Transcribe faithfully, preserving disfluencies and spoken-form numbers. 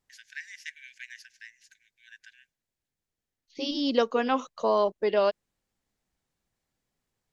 Freddy, se juega Final Freddy como juego de terror. Sí, lo conozco, pero